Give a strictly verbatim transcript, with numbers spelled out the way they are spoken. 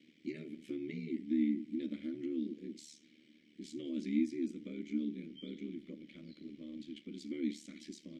You know, for me, the you know the hand drill, it's it's not as easy as the bow drill. You know, the bow drill, you've got mechanical advantage, but it's very satisfying.